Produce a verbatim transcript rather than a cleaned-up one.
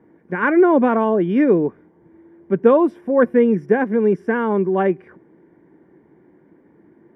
Now, I don't know about all of you, but those four things definitely sound like